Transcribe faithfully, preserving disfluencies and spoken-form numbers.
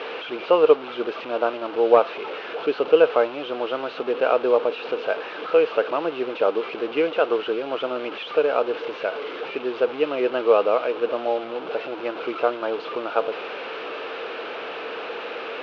Czyli co zrobić, żeby z tymi adami nam było łatwiej? Tu jest o tyle fajnie, że możemy sobie te ady łapać w C C. To jest tak, mamy dziewięć adów, kiedy dziewięć adów żyje, możemy mieć cztery ady w C C. Kiedy zabijemy jednego ada, a jak wiadomo, tak jak mówiłem, trójkami mają wspólne H P